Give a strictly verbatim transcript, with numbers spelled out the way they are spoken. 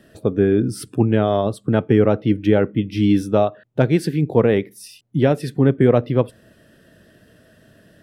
asta de spunea, spunea peiorativ J R P Gs, dar dacă e să fim corecți, ea ți spune peiorativ